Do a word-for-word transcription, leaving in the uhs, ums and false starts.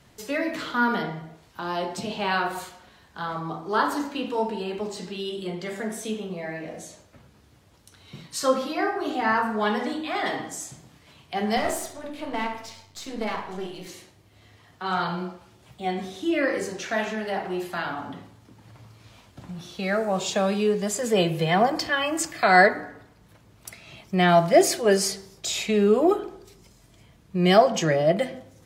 It's very common uh, to have um, lots of people be able to be in different seating areas. So here we have one of the ends, and this would connect to that leaf. Um, and here is a treasure that we found. And here we'll show you, this is a Valentine's card. Now this was to Mildred